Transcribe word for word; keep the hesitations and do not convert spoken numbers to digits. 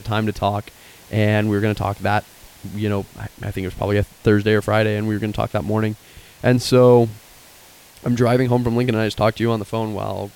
time to talk, and we were going to talk that, you know, I, I think it was probably a Thursday or Friday, and we were going to talk that morning. And so I'm driving home from Lincoln, and I just talked to you on the phone while